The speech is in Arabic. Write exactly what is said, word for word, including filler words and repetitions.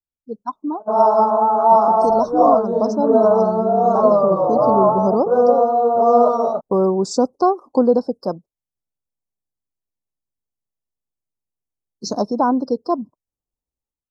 الأحمر، هتحطي اللحمة مع البصل مع الملح والفلفل والبهارات والشطة، كل ده في الكب. مش أكيد عندك الكب.